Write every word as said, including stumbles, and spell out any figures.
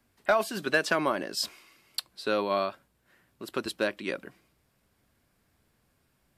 houses, but that's how mine is. So uh, let's put this back together.